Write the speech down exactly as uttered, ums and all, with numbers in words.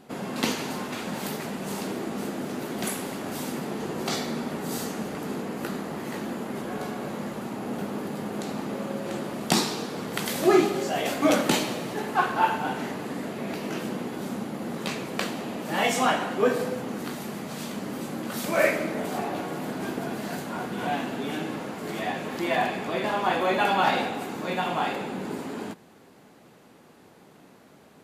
Nice one. Good. Wait. Yan, yan. Yan. Yan. Buhay na kamay, buhay na kamay. Buhay na kamay.